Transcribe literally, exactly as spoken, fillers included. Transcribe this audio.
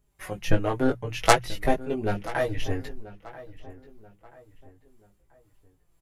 von Tschernobyl und Streitigkeiten im Land eingestellt.